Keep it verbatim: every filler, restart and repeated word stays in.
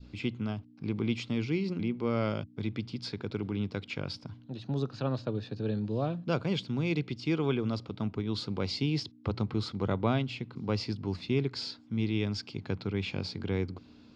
исключительно либо личная жизнь, либо репетиции, которые были не так часто. То есть музыка все равно с тобой все это время была? Да, конечно, мы репетировали, у нас потом появился басист, потом появился барабанщик. Басист был Феликс Миренский, который сейчас играет